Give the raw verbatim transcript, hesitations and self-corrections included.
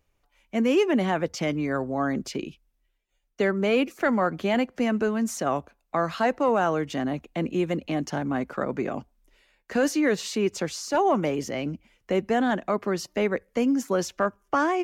And they even have a ten-year warranty. They're made from organic bamboo and silk, are hypoallergenic, and even antimicrobial. Cozy Earth sheets are so amazing, they've been on Oprah's favorite things list for five